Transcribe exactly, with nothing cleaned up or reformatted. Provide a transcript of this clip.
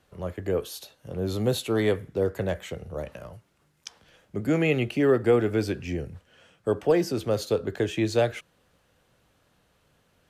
like a ghost, and it is a mystery of their connection right now. Megumi and Yukiro go to visit June. Her place is messed up because she is actually